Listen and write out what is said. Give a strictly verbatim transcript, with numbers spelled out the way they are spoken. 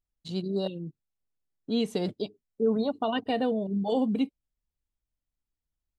Diria isso. Eu, eu ia falar que era um humor